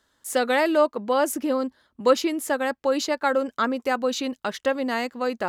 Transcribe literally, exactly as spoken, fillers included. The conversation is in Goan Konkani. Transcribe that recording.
सगळे लोक बस घेवन बशीन सगळे पयशे काडून आमी त्या बशीन अष्टविनायक वयता.